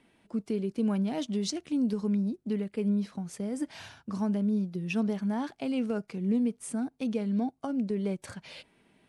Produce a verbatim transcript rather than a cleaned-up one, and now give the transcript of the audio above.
Écoutez les témoignages de Jacqueline de Romilly de l'Académie française. Grande amie de Jean Bernard, elle évoque le médecin, également homme de lettres.